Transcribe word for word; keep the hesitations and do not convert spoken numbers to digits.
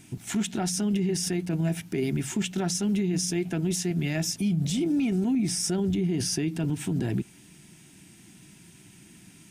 frustração de receita no F P M, frustração de receita no I C M S e diminuição de receita no Fundeb.